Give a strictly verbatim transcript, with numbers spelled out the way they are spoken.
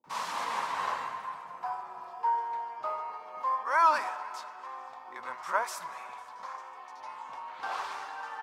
Brilliant! You've impressed me.